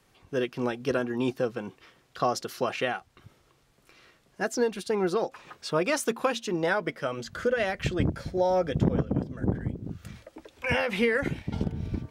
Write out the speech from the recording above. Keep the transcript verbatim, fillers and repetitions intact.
that it can like get underneath of and cause to flush out. That's an interesting result. So I guess the question now becomes, could I actually clog a toilet with mercury? I have here